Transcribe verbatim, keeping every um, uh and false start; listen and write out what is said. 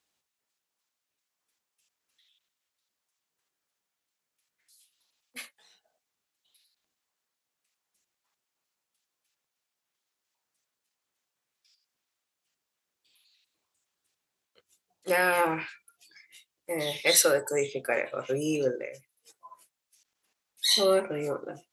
Ah, eh, eso de codificar es horrible, horrible.